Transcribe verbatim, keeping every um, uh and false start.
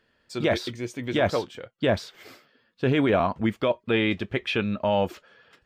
sort of yes. existing visual yes. culture. Yes. So here we are. We've got the depiction of